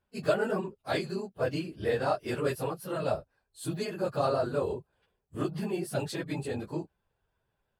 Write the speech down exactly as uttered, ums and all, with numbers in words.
ఈ గణనం ఐదు, పది లేదా ఇరవై సంవత్సరాల సుదీర్ఘ కాలాల్లో వృద్ధిని సంక్షేపించేందుకు